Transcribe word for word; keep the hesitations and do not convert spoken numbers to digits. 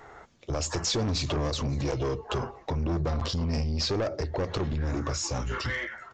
La stazione si trova su un viadotto, con due banchine isola e quattro binari passanti.